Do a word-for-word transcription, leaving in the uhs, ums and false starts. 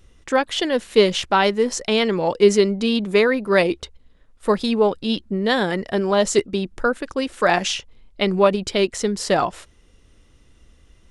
Destruction of fish by this animal is indeed very great, for he will eat none unless it be perfectly fresh, and what he takes himself.